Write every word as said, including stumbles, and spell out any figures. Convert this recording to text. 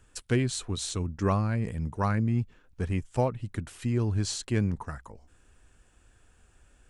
His face was so dry and grimy that he thought he could feel his skin crackle.